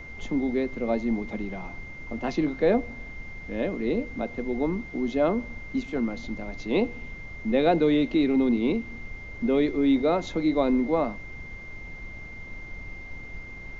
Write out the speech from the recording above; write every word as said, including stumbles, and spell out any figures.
천국에 들어가지 못하리라. 그럼 다시 읽을까요? 네, 우리 마태복음 오 장 이십 절 말씀 다 같이. 내가 너희에게 이르노니 너희 의가 서기관과